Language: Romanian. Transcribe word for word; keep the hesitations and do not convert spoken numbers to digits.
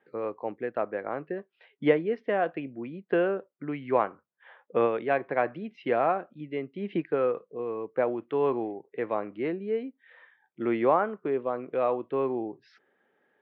uh, complet aberante, ea este atribuită lui Ioan. Uh, iar tradiția identifică uh, pe autorul Evangheliei lui Ioan cu autorul